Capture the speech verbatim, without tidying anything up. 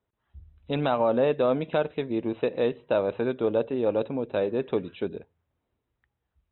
این مقاله ادعا می‌کرد که ویروس ایدز توسط دولت ایالات متحده تولید شده